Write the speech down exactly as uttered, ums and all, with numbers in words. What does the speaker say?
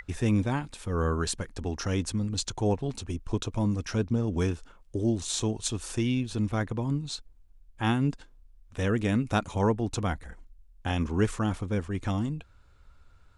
You think that, for a respectable tradesman, Mister Caudle, to be put upon the treadmill with all sorts of thieves and vagabonds? And, there again, that horrible tobacco, and riff-raff of every kind?